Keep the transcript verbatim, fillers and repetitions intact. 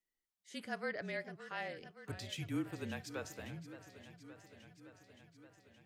She covered American Pie. But did she do it for The Next Best Thing?